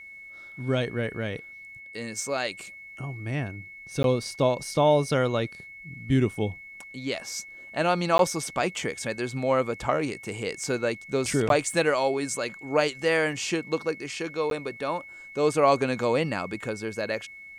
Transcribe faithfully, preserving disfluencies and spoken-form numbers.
Right, right, right. And it's like, oh man. So stall, stalls are like beautiful. Yes. And I mean also spike tricks, right? There's more of a target to hit. So like those True. spikes that are always like right there and should look like they should go in but don't, those are all going to go in now because there's that extra